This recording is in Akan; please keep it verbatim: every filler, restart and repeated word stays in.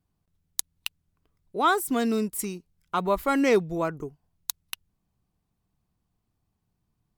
Nwansena no nti, abofra no ebua do.